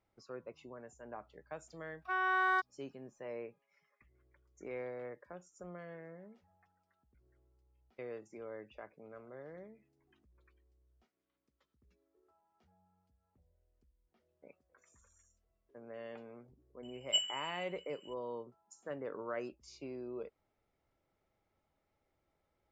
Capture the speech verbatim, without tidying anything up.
the sort that you want to send off to your customer. So you can say, dear customer, here's your tracking number. Thanks. And then when you hit add, it will send it right to